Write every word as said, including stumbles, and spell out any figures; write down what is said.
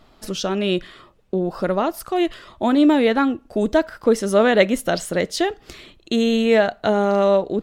slušaniji u Hrvatskoj, oni imaju jedan kutak koji se zove Registar sreće i uh, u